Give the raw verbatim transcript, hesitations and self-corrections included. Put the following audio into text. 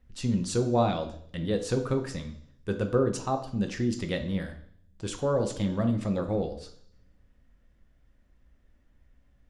a tune so wild and yet so coaxing that the birds hopped from the trees to get near. The squirrels came running from their holes.